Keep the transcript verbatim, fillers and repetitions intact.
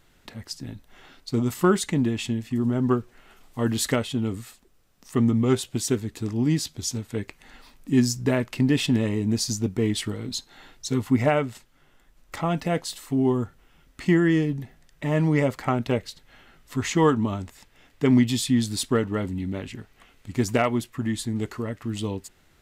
text in. So the first condition, if you remember our discussion of from the most specific to the least specific, is that condition A, and this is the base rows. So if we have context for period and we have context for short month, then we just use the spread revenue measure because that was producing the correct results.